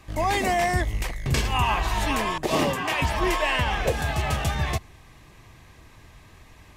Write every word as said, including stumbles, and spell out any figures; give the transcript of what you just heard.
Pointer! Oh, shoot! Oh, nice rebound!